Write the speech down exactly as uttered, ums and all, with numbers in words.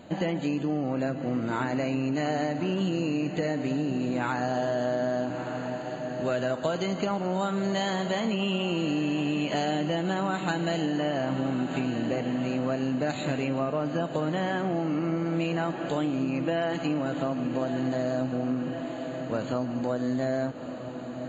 تجدوا لكم علينا به تبيعا ولقد كرمنا بني آدم وحملناهم في البر والبحر ورزقناهم من الطيبات وفضلناهم وفضلناهم